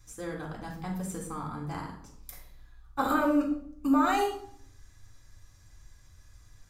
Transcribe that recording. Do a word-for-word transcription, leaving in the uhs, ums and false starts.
Is there enough, enough emphasis on, on that? Um, my